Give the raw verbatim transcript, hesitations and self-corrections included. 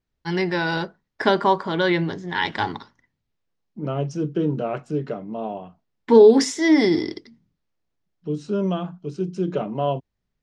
那个可口可乐原本是拿来干嘛？拿来治病的啊，治感冒啊，不是，不是吗？不是治感冒